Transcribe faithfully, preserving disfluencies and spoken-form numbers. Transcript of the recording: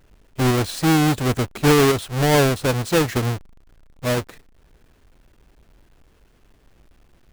he was seized with a curious moral sensation, like